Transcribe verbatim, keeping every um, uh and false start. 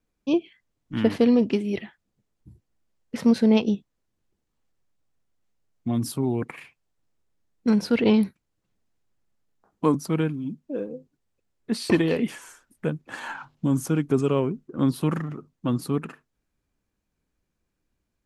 ايه، في امم فيلم الجزيرة، اسمه ثنائي. منصور. منصور ايه؟ منصور ال... الشريعي. استنى. منصور الجزراوي، منصور منصور